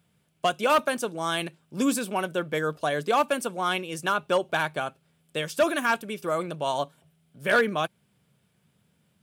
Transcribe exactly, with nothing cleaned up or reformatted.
But the offensive line loses one of their bigger players. The offensive line is not built back up. They're still going to have to be throwing the ball very much.